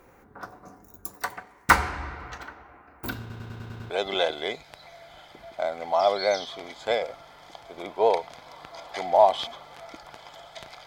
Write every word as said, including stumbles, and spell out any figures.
regularly, and the Maharajans will say, if you go to mosque,